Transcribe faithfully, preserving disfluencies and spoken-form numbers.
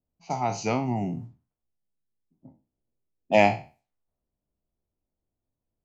Essa razão não é.